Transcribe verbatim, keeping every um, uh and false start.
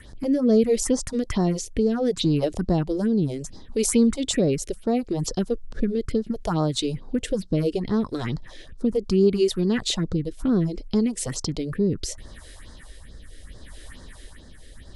In the later systematized theology of the Babylonians, we seem to trace the fragments of a primitive mythology which was vague in outline, for the deities were not sharply defined and existed in groups.